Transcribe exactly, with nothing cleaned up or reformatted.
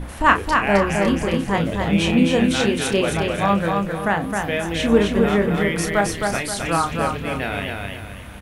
Fact, that was easily typed, and even if she had stayed much longer with her friends, she would have been driven to express strong.